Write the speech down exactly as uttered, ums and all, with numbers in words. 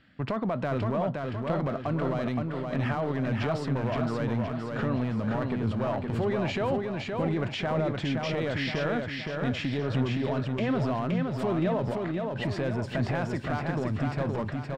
We'll talk about that, as well. About that as well. Talk about underwriting, underwriting and how we're going to adjust some of our underwriting currently in the market as well. Before we get on the show, I want to give a shout out to Chaya Sher, and she gave us a review on Amazon for the Yellow Book. She says it's fantastic, practical, and detailed book.